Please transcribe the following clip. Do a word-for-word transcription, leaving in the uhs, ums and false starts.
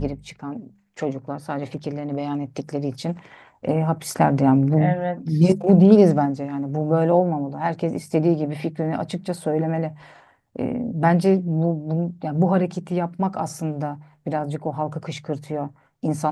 girip çıkan çocuklar sadece fikirlerini beyan ettikleri için e, hapislerde. Yani bu, Evet. biz bu değiliz bence, yani bu böyle olmamalı. Herkes istediği gibi fikrini açıkça söylemeli. E, bence bu, bu, yani bu hareketi yapmak aslında birazcık o halkı kışkırtıyor. İnsan